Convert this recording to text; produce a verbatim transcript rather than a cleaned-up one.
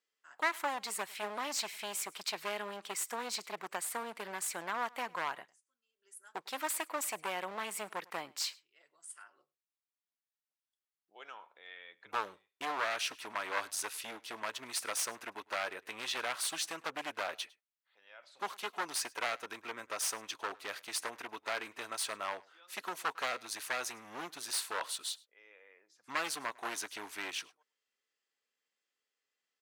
Qual foi o desafio mais difícil que tiveram em questões de tributação internacional até agora? O que você considera o mais importante? Bom, eu acho que o maior desafio que uma administração tributária tem é gerar sustentabilidade. Porque quando se trata da implementação de qualquer questão tributária internacional, ficam focados e fazem muitos esforços. Mais uma coisa que eu vejo